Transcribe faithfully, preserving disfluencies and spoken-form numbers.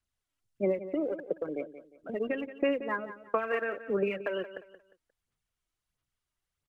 நினைத்து எடுத்துக்கொண்டேன். பெண்களுக்கு நான் சுகாதார ஊழியர்கள்